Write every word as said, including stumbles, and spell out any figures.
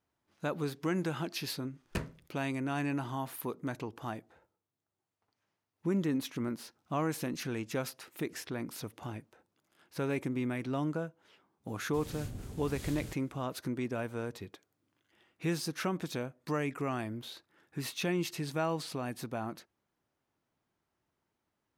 That was Brenda Hutchison playing a nine and a half foot metal pipe. Wind instruments are essentially just fixed lengths of pipe, so they can be made longer or shorter, or their connecting parts can be diverted. Here's the trumpeter Bray Grimes, who's changed his valve slides about